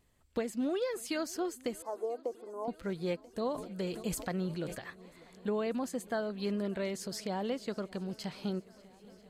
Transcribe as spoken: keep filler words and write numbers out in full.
Pues muy ansiosos de saber de tu nuevo proyecto de Hispaníglota. Lo hemos estado viendo en redes sociales, yo creo que mucha gente